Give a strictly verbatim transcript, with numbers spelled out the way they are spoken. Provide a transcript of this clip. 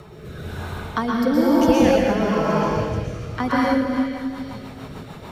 I don't care about it. I don't